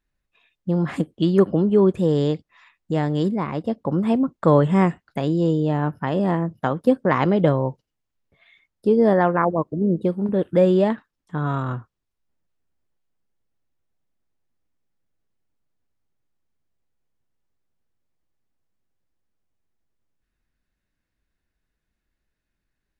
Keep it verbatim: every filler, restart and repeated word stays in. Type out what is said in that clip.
Nhưng mà chị vui cũng vui thiệt, giờ nghĩ lại chắc cũng thấy mắc cười ha, tại vì à, phải à, tổ chức lại mới được, chứ à, lâu lâu mà cũng chưa cũng được đi á. Ờ.